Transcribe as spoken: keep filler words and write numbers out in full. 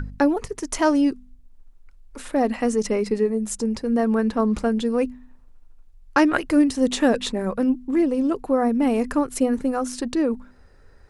I wanted to tell you—" Fred hesitated an instant and then went on plungingly. "I might go into the church now, and really, look where I may, I can't see anything else to do.